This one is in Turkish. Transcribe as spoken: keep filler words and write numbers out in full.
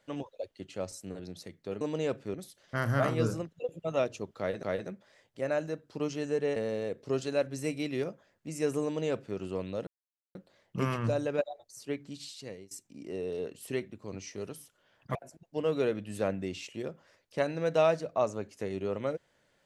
yazılım olarak geçiyor aslında bizim sektör. Yazılımını yapıyoruz. Aha, Ben yazılım anladım. tarafına daha çok kay- kaydım. Genelde projelere, e, projeler bize geliyor. Biz yazılımını yapıyoruz onları. Hmm. Ekiplerle beraber sürekli iç içeyiz, e, sürekli konuşuyoruz. Hayatım buna göre bir düzende işliyor. Kendime daha az vakit ayırıyorum.